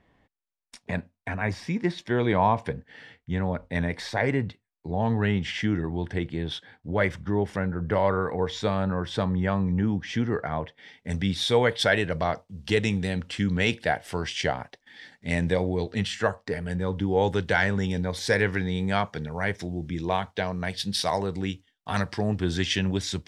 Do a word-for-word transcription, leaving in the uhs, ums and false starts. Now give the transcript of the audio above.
And and I see this fairly often. You know, an excited long-range shooter will take his wife, girlfriend, or daughter, or son, or some young new shooter out and be so excited about getting them to make that first shot. And they will instruct them, and they'll do all the dialing, and they'll set everything up, and the rifle will be locked down nice and solidly on a prone position with support.